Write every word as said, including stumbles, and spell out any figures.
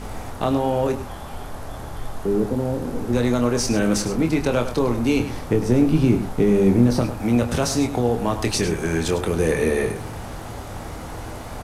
あの横の左側のレッスンになりますけど、見ていただく通りに全機器、えー、皆さんみんなプラスにこう回ってきている状況で。えー